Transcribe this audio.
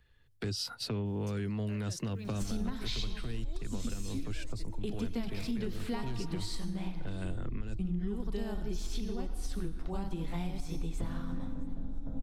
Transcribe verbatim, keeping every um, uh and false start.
så var ju många snabba, men det ska vara creative var väl en av de första som kom på M P tre-spel. Une lourdeur des silhouettes sous le poids des rêves et des armes.